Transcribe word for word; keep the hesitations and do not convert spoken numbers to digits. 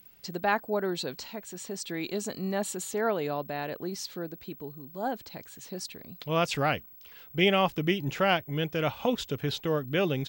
to the backwaters of Texas history isn't necessarily all bad, at least for the people who love Texas history. Well, that's right. Being off the beaten track meant that a host of historic buildings